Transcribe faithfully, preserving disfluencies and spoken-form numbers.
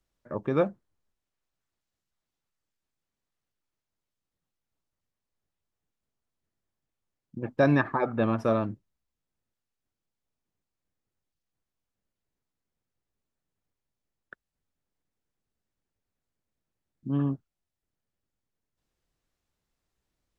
او كده. مستني حد مثلا. مم.